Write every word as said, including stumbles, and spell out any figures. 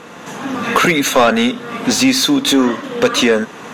Khrih fa nih Jesuh cu Pathian